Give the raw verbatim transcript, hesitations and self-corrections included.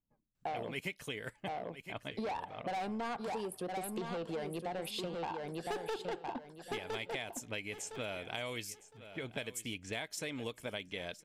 I will make it clear. Oh, make it clear. Yeah, but I'm not yeah, pleased with this behavior, and you better shape up. And you better shape up. Yeah, my cat's like it's the. I always joke that it's the exact same look that I get